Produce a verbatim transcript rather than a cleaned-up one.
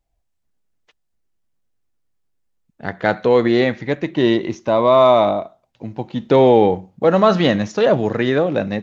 Acá todo bien. Fíjate que estaba un poquito, bueno, más bien, estoy aburrido, la neta.